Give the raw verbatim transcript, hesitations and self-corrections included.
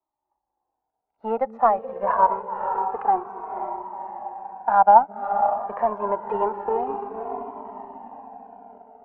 Jede Zeit, die wir haben, ist begrenzt. Aber wir können sie mit dem füllen,